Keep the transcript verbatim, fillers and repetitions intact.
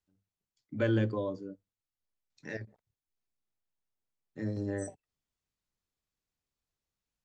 belle cose. Ecco. Eh,